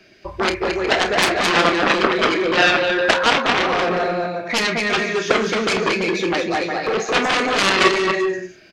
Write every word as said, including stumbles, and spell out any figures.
Kind of, you know, show some things you might like. If someone is